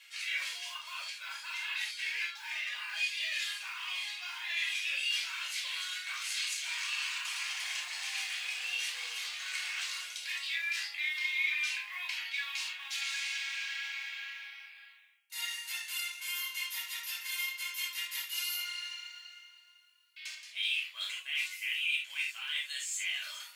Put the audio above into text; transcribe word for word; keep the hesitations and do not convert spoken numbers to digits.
Hey, welcome back to ninety-eight point five The Cell.